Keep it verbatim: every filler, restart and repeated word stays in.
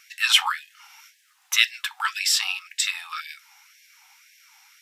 Israel didn't really seem to uh,